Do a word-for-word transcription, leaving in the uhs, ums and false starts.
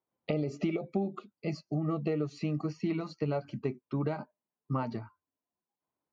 El estilo Puuc es uno de los cinco estilos de la arquitectura maya.